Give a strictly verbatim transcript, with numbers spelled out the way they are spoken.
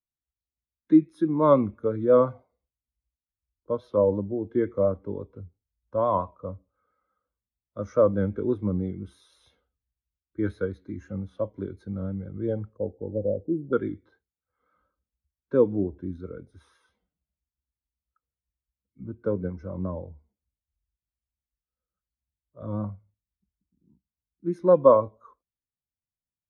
tici man, ka ja pasaule būtu iekārtota tā, ka ar šādiem te uzmanības piesaistīšanas apliecinājumiem vien kaut ko varētu izdarīt, tev būtu izredzes. Bet tev, diemžēl, nav. Uh, vislabāk